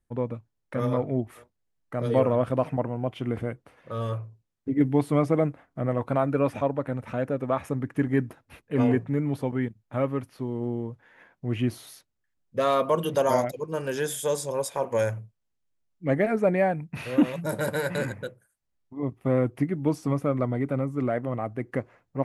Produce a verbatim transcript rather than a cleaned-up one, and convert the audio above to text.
الموضوع ده كان اه. موقوف، كان بره ايوه. واخد احمر من الماتش اللي فات. اه. تيجي تبص مثلا، انا لو كان عندي راس حربة كانت حياتي هتبقى احسن بكتير جدا. طبعا. الاتنين مصابين، هافرتس و... وجيسوس. ده برضو ده لو اعتبرنا ان جيسوس اصلا راس حربة يعني. فمجازا يعني. اه. فتيجي تبص مثلا لما جيت انزل لعيبه من على الدكه،